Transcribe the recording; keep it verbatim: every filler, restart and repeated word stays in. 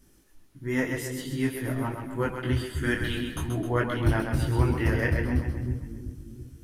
Wer ist hier verantwortlich für die Koordination der Rettung?